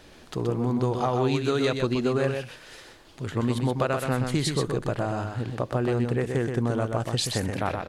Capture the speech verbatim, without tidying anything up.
Todo el mundo ha oído y ha podido ver, pues lo mismo para Francisco que para el Papa León trece, el tema de la paz es central.